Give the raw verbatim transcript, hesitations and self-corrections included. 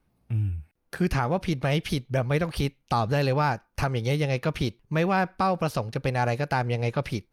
อืมคือถามว่าผิดไหมผิดแบบไม่ต้องคิดตอบได้เลยว่าทำอย่างเงี้ยยังไงก็ผิดไม่ว่าเป้าประสงค์จะเป็นอะไรก็ตามยังไงก็ผิด